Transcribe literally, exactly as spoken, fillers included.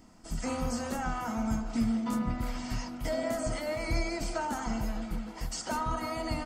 Things that I would do. There's a fire starting in